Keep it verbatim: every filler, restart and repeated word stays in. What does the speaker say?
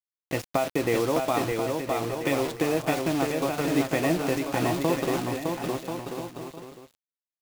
es parte de Europa, de Europa, pero ustedes hacen las cosas diferentes a nosotros, nosotros.